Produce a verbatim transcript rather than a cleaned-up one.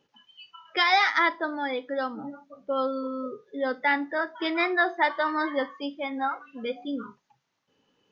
Cada átomo de cromo, por lo tanto, tiene dos átomos de oxígeno vecinos.